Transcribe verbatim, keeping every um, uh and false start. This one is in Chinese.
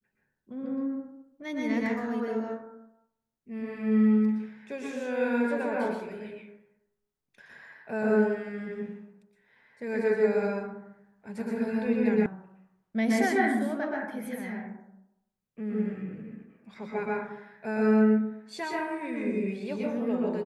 嗯，那你来考我一个。嗯，就是这道题可以。嗯，这个这个啊，这个可能对你有点儿。没事儿，你说吧，可以猜。嗯，好吧。嗯，相遇于怡红楼的